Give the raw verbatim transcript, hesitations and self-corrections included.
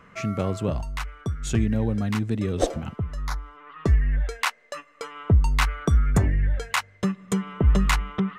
bell as well, so you know when my new videos come out.